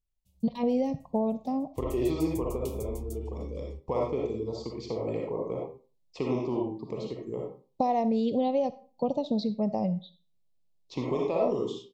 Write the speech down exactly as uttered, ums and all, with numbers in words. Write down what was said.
Una vida corta. Porque eso es importante tener en cuenta. ¿Cuánto entiendes tú que es una vida corta, según tu, tu perspectiva? Para mí, una vida corta son cincuenta años. ¿cincuenta años?